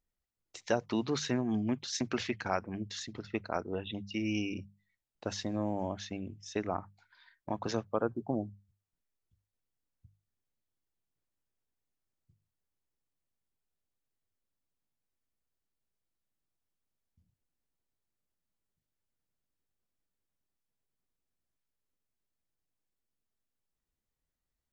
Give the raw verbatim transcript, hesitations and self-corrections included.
Está tudo sendo muito simplificado, muito simplificado. A gente está sendo, assim, sei lá, uma coisa fora do comum.